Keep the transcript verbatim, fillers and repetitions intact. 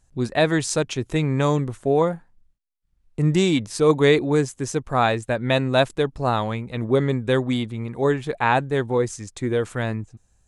Was ever such a thing known before? Indeed, so great was the surprise that men left their plowing and women their weaving in order to add their voices to their friends.